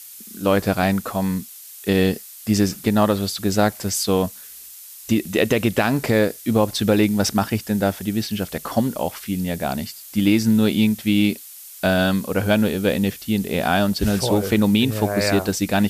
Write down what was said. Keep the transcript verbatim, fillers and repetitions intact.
Leute reinkommen, äh, dieses, genau das, was du gesagt hast, so die, der, der Gedanke, überhaupt zu überlegen, was mache ich denn da für die Wissenschaft, der kommt auch vielen ja gar nicht. Die lesen nur irgendwie ähm, oder hören nur über N F T und A I und sind halt Voll. so phänomenfokussiert, ja, ja. dass sie gar nicht